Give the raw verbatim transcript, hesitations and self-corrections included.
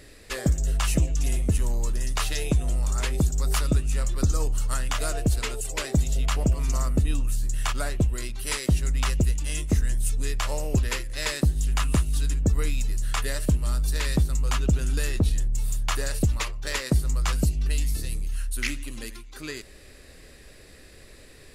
Yeah, shoe game Jordan, chain on ice. If I tell her drop it low, I ain't gotta tell her twice. And she bumping my music like Ray Cash. Shorty at the entrance with all that ass. Introduced to the greatest. That's my task. I'm a living legend. That's my past. I'm a let's paint singing so he can make it clear.